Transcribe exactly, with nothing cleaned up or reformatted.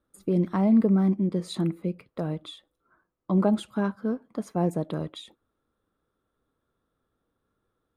Wie in allen Gemeinden des Schanfigg Deutsch. Umgangssprache das Walserdeutsch.